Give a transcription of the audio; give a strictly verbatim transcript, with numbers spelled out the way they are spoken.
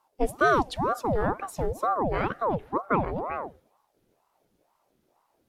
Este hecho es una ocasión singular en el fútbol alemán.